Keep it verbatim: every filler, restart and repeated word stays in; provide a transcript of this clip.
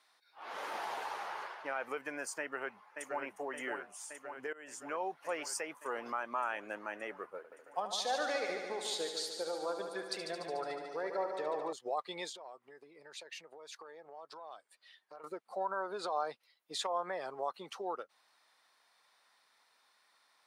You know, I've lived in this neighborhood twenty-four years. There is no place safer in my mind than my neighborhood. On Saturday, April sixth at eleven fifteen in the morning, Greg Ardell was walking his dog near the intersection of West Gray and Waugh Drive. Out of the corner of his eye, he saw a man walking toward him.